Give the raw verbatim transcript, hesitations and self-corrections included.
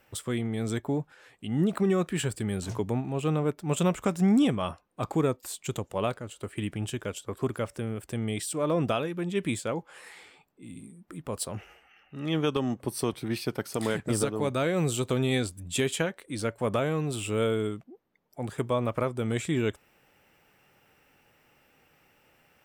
o swoim języku i nikt mu nie odpisze w tym języku, bo może nawet, może na przykład nie ma akurat czy to Polaka, czy to Filipińczyka, czy to Turka w tym, w tym miejscu, ale on dalej będzie pisał i, i po co? Nie wiadomo po co oczywiście, tak samo jak nie wiadomo. Zakładając, że to nie jest dzieciak i zakładając, że on chyba naprawdę myśli, że